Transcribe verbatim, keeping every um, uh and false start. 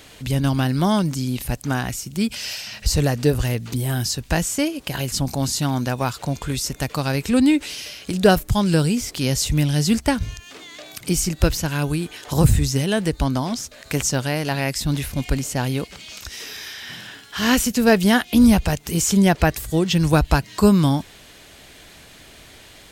Bien normalement, dit Fatma Assidi, cela devrait bien se passer car ils sont conscients d'avoir conclu cet accord avec l'ONU. Ils doivent prendre le risque et assumer le résultat. Et si le peuple sahraoui refusait l'indépendance, quelle serait la réaction du Front Polisario ? Ah, si tout va bien, il n'y a pas de... et s'il n'y a pas de fraude, je ne vois pas comment